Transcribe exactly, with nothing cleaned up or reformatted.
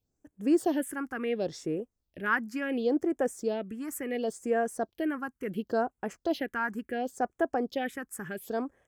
द्विसहस्रं तमे वर्षे राज्यनियन्त्रितस्य बी.एस्.एन्.एल्.स्य सप्तनवत्यधिक अष्टशताधिक सप्तपञ्चाशत्सहस्रं